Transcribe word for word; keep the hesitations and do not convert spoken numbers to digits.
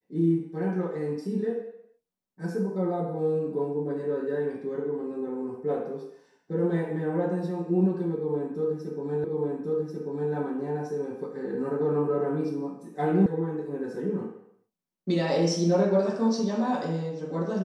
Y, por ejemplo, en Chile, hace poco hablaba con, con un compañero allá y me estuve recomendando algunos platos, pero me, me llamó la atención uno que me comentó que se come, comentó que se come en la mañana, se me fue, eh, no recuerdo el nombre ahora mismo. ¿Alguien come en el desayuno? Mira, eh, si no recuerdas cómo se llama, eh, ¿recuerdas